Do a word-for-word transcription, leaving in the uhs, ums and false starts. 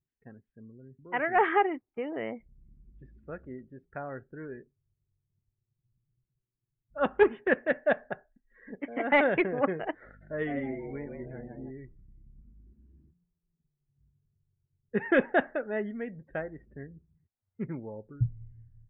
kind of similar. I don't know how to do it. Just fuck it. Just power through it. Oh, yeah. Hey, wait behind you. Man, you made the tightest turn. Whopper.